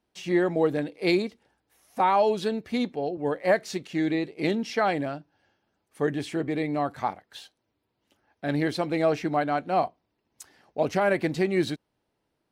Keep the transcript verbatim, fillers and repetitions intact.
year, more than eight thousand people were executed in China for distributing narcotics. And here's something else you might not know. While China continues